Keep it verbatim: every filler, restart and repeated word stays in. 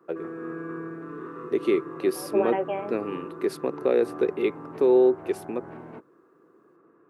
देखिए किस्मत किस्मत का ऐसे तो एक तो किस्मत